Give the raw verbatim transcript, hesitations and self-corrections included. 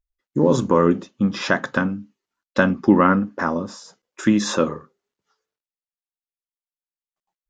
He was buried in Shaktan Tanpuran Palace, Thrissur.